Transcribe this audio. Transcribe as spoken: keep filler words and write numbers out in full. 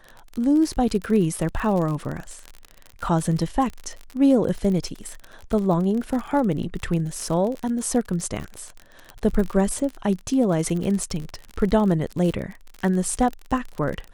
lose by degrees their power over us. Cause and effect, real affinities, the longing for harmony between the soul and the circumstance, the progressive idealizing instinct predominate later, and the step backward